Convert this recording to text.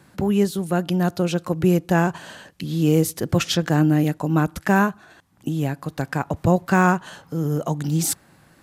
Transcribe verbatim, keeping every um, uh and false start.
z uwagi na to, że kobieta jest postrzegana jako matka, jako taka opoka, ognisko.